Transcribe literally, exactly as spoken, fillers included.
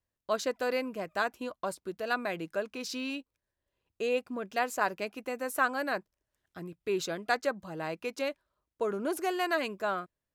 अशे तरेन घेतात हीं ऑस्पितलां मॅडिकल केशी? एक म्हटल्यार सारकें कितें तें सांगनात आनी पेशंटाचे भलायकेचें पडूनच गेल्लें ना हेंकां.